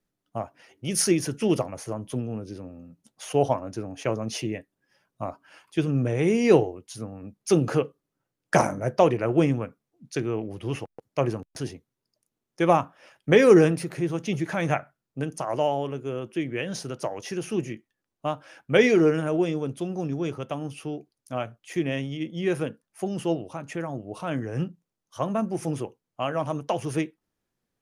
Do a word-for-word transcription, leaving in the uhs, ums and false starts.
啊，一次一次助长了实际上中共的这种说谎的这种嚣张气焰，啊，就是没有这种政客敢来到底来问一问这个五毒所到底怎么事情，对吧？没有人就可以说进去看一看，能找到那个最原始的早期的数据啊，没有人来问一问中共你为何当初啊去年一一月份封锁武汉，却让武汉人航班不封锁啊，让他们到处飞。